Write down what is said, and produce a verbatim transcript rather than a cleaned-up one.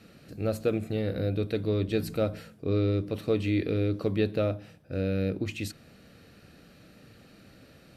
Następnie do tego dziecka podchodzi kobieta, uściska